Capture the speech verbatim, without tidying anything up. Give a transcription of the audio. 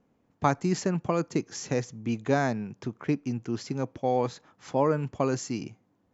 partisan politics has begun to creep into Singapore's foreign policy